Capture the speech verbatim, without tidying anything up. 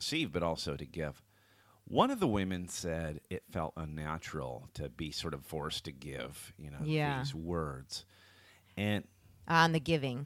receive, but also to give. One of the women said it felt unnatural to be sort of forced to give, you know, yeah. these words. And on the giving.